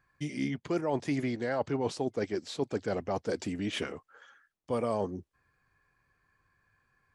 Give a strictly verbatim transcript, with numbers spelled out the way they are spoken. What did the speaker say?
you, you put it on T V now, people still think it still think that about that T V show. But um